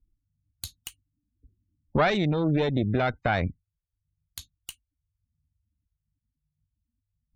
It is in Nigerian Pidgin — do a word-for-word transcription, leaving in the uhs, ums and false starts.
Why you no wear the black tie?